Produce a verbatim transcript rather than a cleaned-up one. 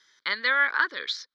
And there are others.